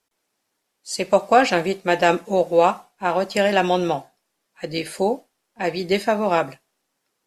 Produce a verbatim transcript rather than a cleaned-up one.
C'est pourquoi j'invite Madame Auroi à retirer l'amendement ; à défaut, avis défavorable.